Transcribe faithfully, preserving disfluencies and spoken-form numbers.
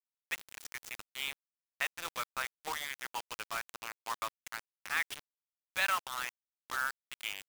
videos, you can see the game, head to the website, or use your mobile device to learn more about the transaction. BetOnline, where the game